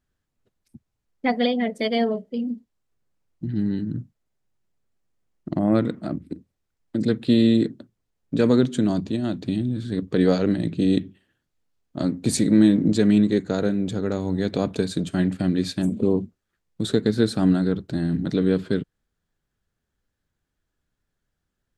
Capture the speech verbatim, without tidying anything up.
झगड़े हर जगह होते हैं। हम्म। और अब मतलब कि जब अगर चुनौतियां आती हैं जैसे परिवार में कि अ, किसी में जमीन के कारण झगड़ा हो गया, तो आप जैसे जॉइंट फैमिली से हैं तो उसका कैसे सामना करते हैं, मतलब या फिर।